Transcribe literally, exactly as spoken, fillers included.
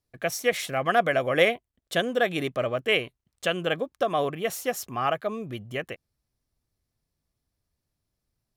कर्णाटकस्य श्रवणबेळगोळे, चन्द्रगिरिपर्वते चन्द्रगुप्तमौर्यस्य स्मारकं विद्यते।